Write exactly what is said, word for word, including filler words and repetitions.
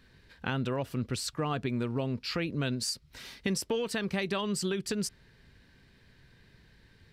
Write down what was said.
and are often prescribing the wrong treatments. In sport, M K Dons, Luton